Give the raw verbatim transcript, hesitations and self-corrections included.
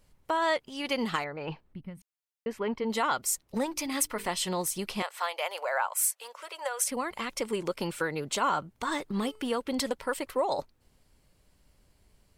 But you didn't hire me because it's LinkedIn Jobs. LinkedIn has professionals you can't find anywhere else, including those who aren't actively looking for a new job, but might be open to the perfect role.